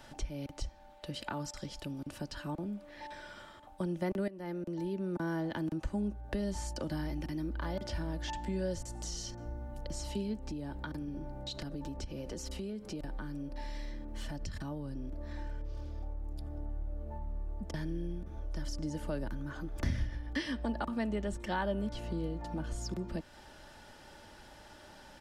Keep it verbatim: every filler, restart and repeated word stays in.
durch Ausrichtung und Vertrauen. Und wenn du in deinem Leben mal an einem Punkt bist oder in deinem Alltag spürst, es fehlt dir an Stabilität, es fehlt dir an Vertrauen, dann darfst du diese Folge anmachen. Und auch wenn dir das gerade nicht fehlt, mach super.